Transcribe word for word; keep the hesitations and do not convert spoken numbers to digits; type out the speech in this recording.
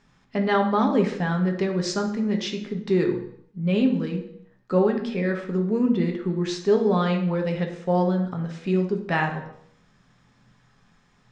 And now Molly found that there was something that she could do, namely, go and care for the wounded who were still lying where they had fallen on the field of battle.